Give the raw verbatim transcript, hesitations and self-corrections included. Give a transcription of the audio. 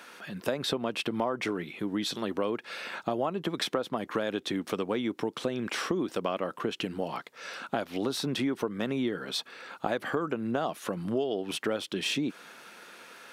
And thanks so much to Marjorie, who recently wrote, I wanted to express my gratitude for the way you proclaim truth about our Christian walk. I have listened to you for many years. I have heard enough from wolves dressed as sheep.